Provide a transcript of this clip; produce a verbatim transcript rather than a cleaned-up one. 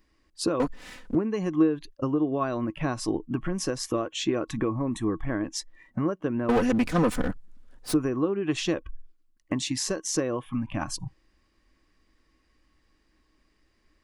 So, when they had lived a little while in the castle, the princess thought she ought to go home to her parents, and let them know what had become of her. So they loaded a ship, and she set sail from the castle.